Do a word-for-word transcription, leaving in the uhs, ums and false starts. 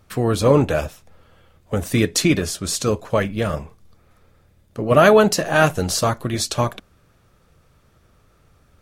for his own death, when Theaetetus was still quite young. But when I went to Athens, Socrates talked